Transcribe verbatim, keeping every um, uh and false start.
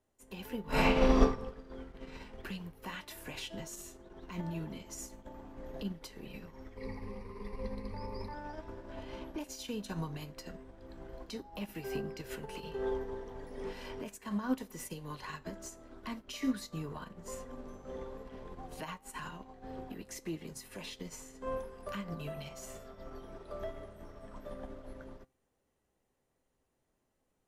everywhere. Bring that freshness and newness into you. Let's change our momentum. Do everything differently. Let's come out of the same old habits and choose new ones. That's how you experience freshness and newness.